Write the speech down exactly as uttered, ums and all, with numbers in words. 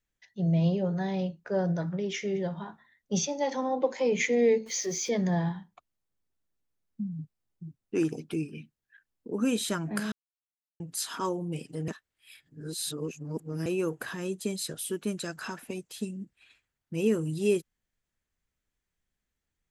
你没有那一个能力去的话，你现在通通都可以去实现的啊。嗯，对的对的，我会想看嗯超美的那个时候，我还有开一间小书店加咖啡厅，没有业